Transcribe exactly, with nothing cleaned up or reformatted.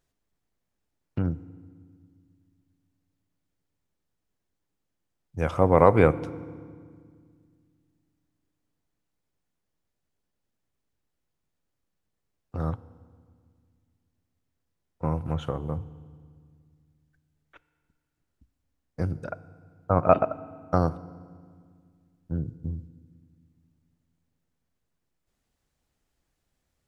مم. يا خبر ابيض. اه. اه ما شاء الله. انت. اه اه, آه. مم. مم.